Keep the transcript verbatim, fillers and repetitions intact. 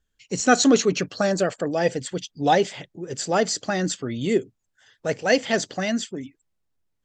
It's not so much what your plans are for life. It's which life, it's life's plans for you. Like life has plans for you.